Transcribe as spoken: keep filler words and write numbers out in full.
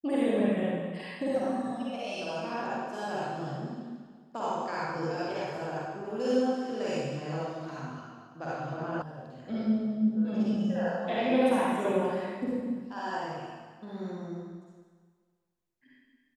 ไม่เคยเหมือนกัน แต่ว่าไม่คิดไปเองเหรอถ้าแบบจะแบบเหมือนตอบกลับหรือแบบอยากจะแบบรู้เรื่องมากขึ้นอะไรอย่างนี้ไหมเราลองทำอ่ะแบบเหมือนประมาณแบบเนี้ยอืมโดยที่อืมไม่ใช่แบบต้องแต่นี่เป็นสายโปร ใช่อืม